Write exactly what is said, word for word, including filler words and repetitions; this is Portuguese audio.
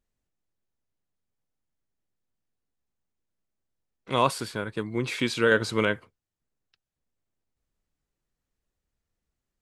Nossa senhora, que é muito difícil jogar com esse boneco.